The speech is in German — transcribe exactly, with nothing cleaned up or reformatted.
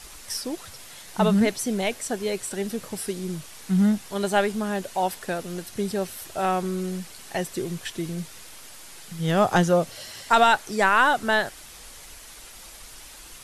gesucht, aber mhm. Pepsi Max hat ja extrem viel Koffein. Mhm. Und das habe ich mal halt aufgehört und jetzt bin ich auf ähm, Eistee umgestiegen. Ja, also... Aber ja, mein,